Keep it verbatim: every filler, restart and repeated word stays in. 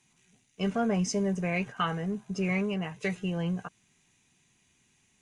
Inflammation is very common during and after healing.